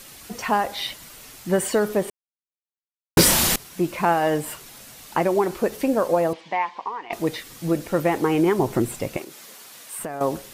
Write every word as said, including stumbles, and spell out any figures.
touch the surface because I don't want to put finger oils back on it, which would prevent my enamel from sticking. So